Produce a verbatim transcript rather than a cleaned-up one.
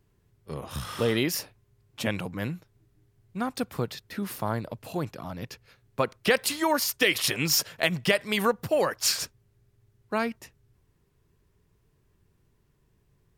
Ugh. Ladies, gentlemen, not to put too fine a point on it, but get to your stations and get me reports. Right?